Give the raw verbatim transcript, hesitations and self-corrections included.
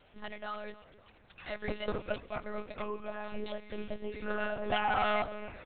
one hundred dollars every minute.